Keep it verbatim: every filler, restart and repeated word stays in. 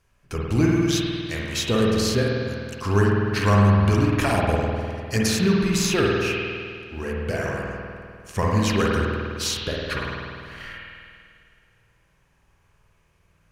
the blues, and we started the set with great drummer Billy Cobham and Snoopy's Search, Red Baron, from his record Spectrum.